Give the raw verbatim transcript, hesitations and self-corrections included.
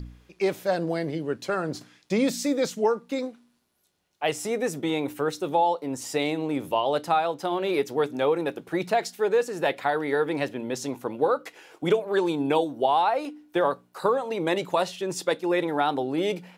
if and when he returns. Do you see this working? I see this being, first of all, insanely volatile, Tony. It's worth noting that the pretext for this is that Kyrie Irving has been missing from work. We don't really know why. There are currently many questions speculating around the league